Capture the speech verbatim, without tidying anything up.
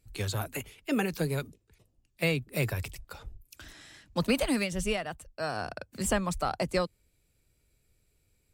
Kiosaa. En mä nyt oikein, ei, ei kaikki tikkaa. Mutta miten hyvin sä siedät öö, semmoista, että jout